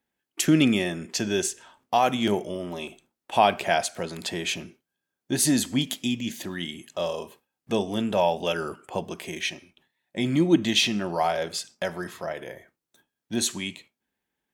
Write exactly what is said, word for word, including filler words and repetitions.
tuning in to this audio-only podcast presentation. This is week eighty-three of the Lindahl Letter publication. A new edition arrives every Friday. This week,